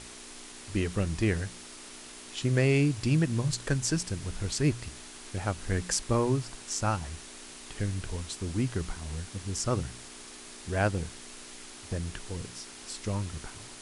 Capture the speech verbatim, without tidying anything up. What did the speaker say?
Be a frontier, she may deem it most consistent with her safety to have her exposed side turned towards the weaker power of the Southern, rather than towards the stronger power.